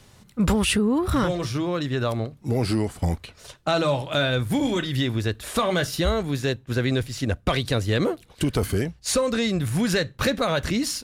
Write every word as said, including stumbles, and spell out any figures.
Bonjour. Bonjour Olivier Darmon. Bonjour Franck. Alors, euh, vous Olivier, vous êtes pharmacien, vous, êtes, vous avez une officine à Paris quinzième. Tout à fait. Sandrine, vous êtes préparatrice.